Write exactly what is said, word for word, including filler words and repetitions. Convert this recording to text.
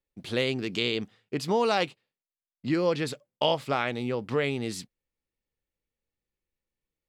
and playing the game. It's more like you're just offline and your brain is